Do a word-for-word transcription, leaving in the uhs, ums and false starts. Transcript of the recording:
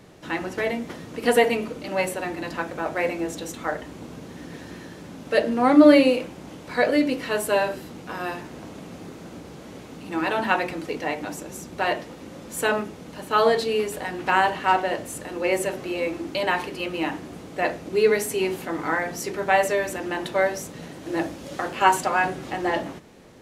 time with writing, because I think in ways that I'm going to talk about, writing is just hard. But normally, partly because of, uh, you know, I don't have a complete diagnosis, but some pathologies and bad habits and ways of being in academia that we receive from our supervisors and mentors and that are passed on and that